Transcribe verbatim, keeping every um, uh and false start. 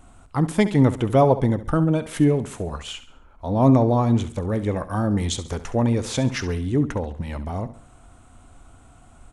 I'm thinking of developing a permanent field force, along the lines of the regular armies of the twentieth century you told me about.